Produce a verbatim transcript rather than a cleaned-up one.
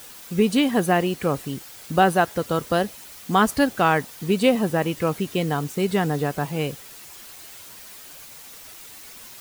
विजय Hazari trophy बाज़ाब्ता तौर पर master card विजय Hazari trophy के नाम से जाना जाता है।